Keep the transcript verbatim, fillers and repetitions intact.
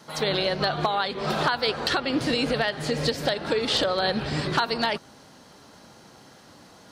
Really, and that by having coming to these events is just so crucial, and having that